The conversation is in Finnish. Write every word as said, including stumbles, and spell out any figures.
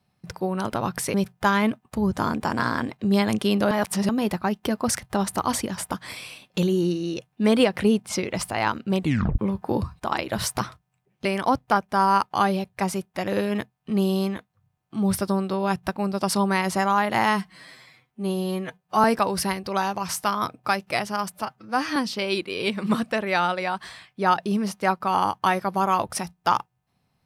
kuunneltavaksi. Nimittäin puhutaan tänään mielenkiintoisesta meitä kaikkia koskettavasta asiasta, eli mediakriittisyydestä ja medialukutaidosta. Eli ottaa tämä aihe käsittelyyn, niin musta tuntuu, että kun tuota somea selailee, niin aika usein tulee vastaan kaikkea sellaista vähän shady materiaalia, ja ihmiset jakaa aika varauksetta